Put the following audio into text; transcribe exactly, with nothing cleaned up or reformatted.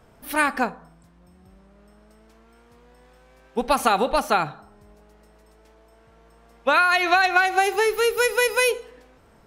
Fraca. Vou passar, vou passar. Vai, vai, vai, vai, vai, vai, vai, vai, vai.